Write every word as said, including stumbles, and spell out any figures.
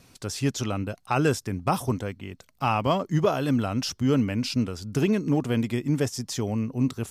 dass hierzulande alles den Bach runtergeht. Aber überall im Land spüren Menschen, dass dringend notwendige Investitionen und Reformen